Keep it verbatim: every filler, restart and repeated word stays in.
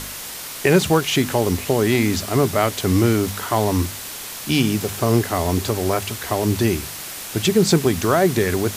In this worksheet called Employees, I'm about to move column E, the phone column, to the left of column D. But you can simply drag data with